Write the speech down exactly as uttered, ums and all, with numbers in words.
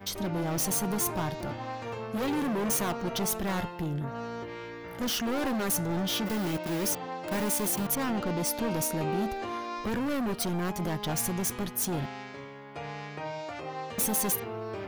și trebuiau să se despartă. El urmând să apuce spre Arpină. Își luă rămas bun și Demetrius, care se simțea încă destul de slăbit, păru emoționat de această despărțire. Să se